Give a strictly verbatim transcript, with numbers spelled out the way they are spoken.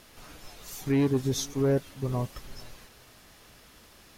Free registrware do not.